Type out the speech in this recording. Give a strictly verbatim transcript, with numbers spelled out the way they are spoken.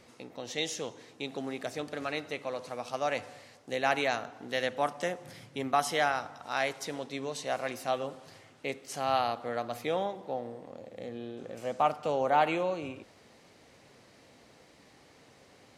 en consenso y en comunicación permanente con los trabajadores del área de deportes, y en base a, a este motivo se ha realizado esta programación con el, el reparto horario y